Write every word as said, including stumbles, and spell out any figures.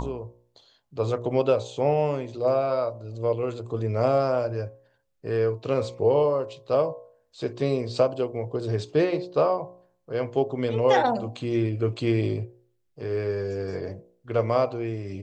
do- das acomodações lá, dos valores da culinária, é, o transporte e tal. Você tem, sabe de alguma coisa a respeito e tal? É um pouco menor do Então, que, do que é, Gramado e